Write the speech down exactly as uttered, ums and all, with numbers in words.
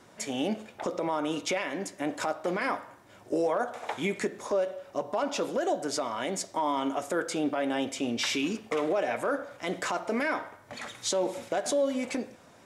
Put them on each end and cut them out. Or you could put a bunch of little designs on a thirteen by nineteen sheet or whatever and cut them out. So that's all you can,